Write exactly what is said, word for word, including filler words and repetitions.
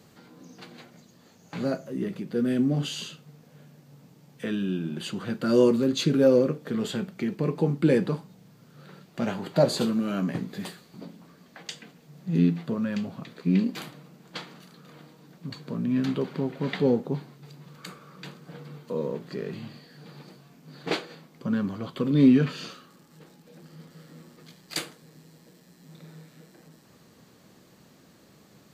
¿verdad? Y aquí tenemos el sujetador del chirriador que lo saqué por completo para ajustárselo nuevamente. Y ponemos aquí, vamos poniendo poco a poco. Ok, ponemos los tornillos.